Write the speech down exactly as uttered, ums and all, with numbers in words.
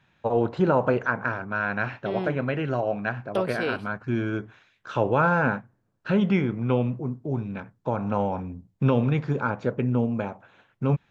เอาที่เราไปอ่านอ่านมานะแต่ว่าอืมก็ยังไม่ได้ลองนะแต่ว่าไปโอเคอ่านอ่านมาคือเขาว่าให้ดื่มนมอุ่นๆน่ะก่อนนอนนมนี่คืออาจจะเป็นนมแบบ